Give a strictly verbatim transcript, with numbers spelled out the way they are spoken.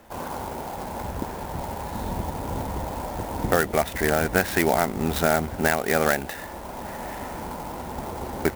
Very blustery though. Let's see what happens um, now at the other end. With